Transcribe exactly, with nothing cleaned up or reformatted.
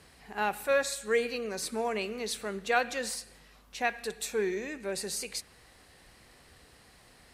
Our first reading this morning is from Judges chapter two, verses six.